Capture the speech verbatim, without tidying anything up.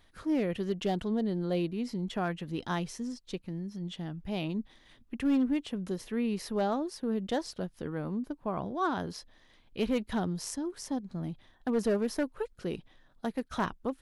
clear to the gentlemen and ladies in charge of the ices, chickens, and champagne, between which of the three swells who had just left the room the quarrel was. It had come so suddenly, and was over so quickly, like a clap of